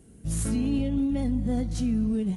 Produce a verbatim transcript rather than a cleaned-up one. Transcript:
Seeing meant that you would